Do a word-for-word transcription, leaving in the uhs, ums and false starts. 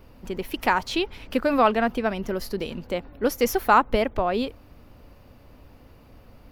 ed efficaci che coinvolgano attivamente lo studente. Lo stesso fa per poi